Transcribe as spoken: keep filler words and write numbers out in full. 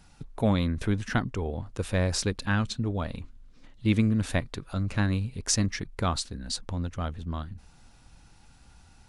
Going through the trapdoor, the fare slipped out and away, leaving an effect of uncanny, eccentric ghastliness upon the driver's mind.